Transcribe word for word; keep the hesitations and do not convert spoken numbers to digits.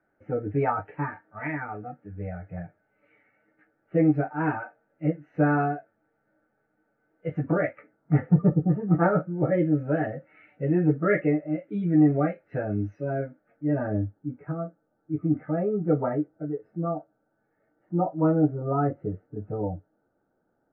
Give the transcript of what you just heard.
So the V R cat, wow, I love the V R cat. Things like that. It's uh, it's a brick. That's the way to say it. It is a brick, even in weight terms. So you know, you can't, you can claim the weight, but it's not, it's not one of the lightest at all.